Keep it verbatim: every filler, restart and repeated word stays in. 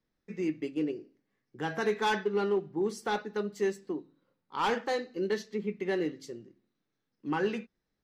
The beginning గత రికార్డులను భూస్థాపితం చేస్తూ ఆల్ టైమ్ ఇండస్ట్రీ హిట్ గా నిలిచింది. మళ్ళీ